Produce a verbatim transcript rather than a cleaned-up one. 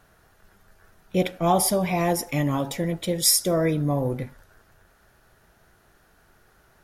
It also has an alternative story mode.